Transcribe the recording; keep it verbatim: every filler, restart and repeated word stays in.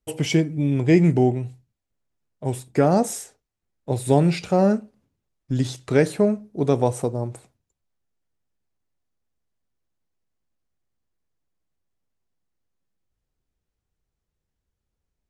besteht ein Regenbogen? Aus Gas, aus Sonnenstrahlen, Lichtbrechung oder Wasserdampf?